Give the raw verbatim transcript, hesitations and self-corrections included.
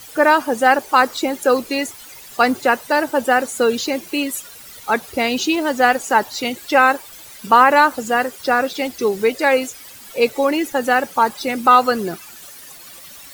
अकरा हजार पांचशें चवतीस, पंच्यात्तर हजार सयशें तीस, अठ्ठ्यायंशी हजार सातशें चार, बारा हजार चारशें चोव्वेचाळीस, एकोणीस हजार पांचशें बावन्न.